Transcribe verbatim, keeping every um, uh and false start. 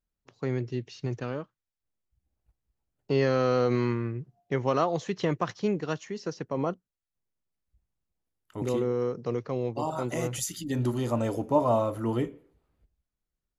Pourquoi ils mettent des piscines intérieures? Et, euh, et voilà. Ensuite, il y a un parking gratuit, ça c'est pas mal. Ok. Dans le, dans le cas où on veut Ah, prendre. eh, euh, tu sais qu'ils viennent d'ouvrir un aéroport à Vloré?